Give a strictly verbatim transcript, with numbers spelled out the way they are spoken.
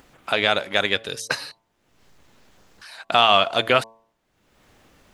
I gotta gotta get this. Uh, Augusta.